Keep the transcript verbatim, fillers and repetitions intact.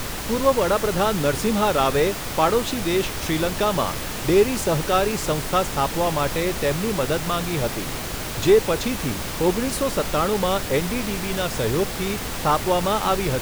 પૂર્વ વડાપ્રધાન નરસિમ્હા રાવે પાડોશી દેશ શ્રીલંકામાં ડેરી સહકારી સંસ્થા સ્થાપવા માટે તેમની મદદ માંગી હતી, જે પછીથી ઓગણીસો સત્તાણુંમાં એનડીડીબીના સહયોગથી સ્થાપવામાં આવી હતી.